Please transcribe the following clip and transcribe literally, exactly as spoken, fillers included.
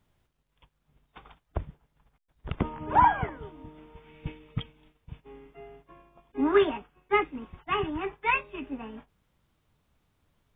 We had such an exciting adventure today.